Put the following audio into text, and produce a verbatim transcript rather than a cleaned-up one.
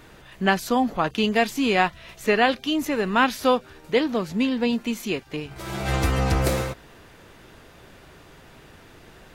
Nazón Joaquín García será el quince de marzo del dos mil veintisiete.